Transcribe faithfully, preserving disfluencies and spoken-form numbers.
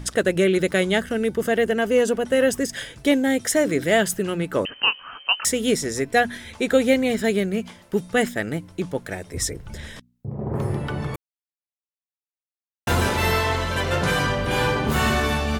Καταγγέλει η δεκαεννιάχρονη που φέρεται να βίαζε ο πατέρας της και να εξέδιδε αστυνομικό. Εξηγήσει ζητά η οικογένεια ηθαγενή που πέθανε υποκράτηση.